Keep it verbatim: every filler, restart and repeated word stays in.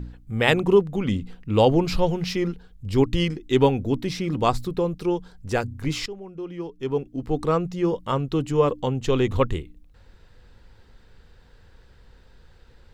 ম্যানগ্রোভগুলি লবণ সহনশীল, জটিল এবং গতিশীল বাস্তুতন্ত্র যা গ্রীষ্মমণ্ডলীয় এবং উপক্রান্তীয় আন্তঃজোয়ার অঞ্চলে ঘটে।